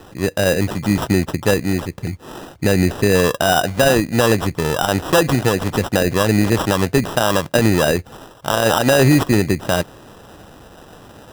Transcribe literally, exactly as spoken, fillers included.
uh, introduce you to Goat Musically, known as the, uh, very knowledgeable and spoken to as just knows, and a musician I'm a big fan of anyway. Uh, I know who's been a big fan.